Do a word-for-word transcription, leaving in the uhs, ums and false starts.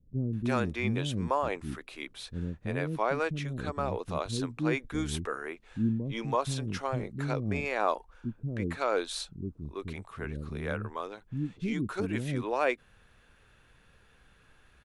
Dundine is mine for keeps, and if I let you come out with us and play gooseberry, you mustn't try and cut me out, because, looking critically at her mother, you could if you like.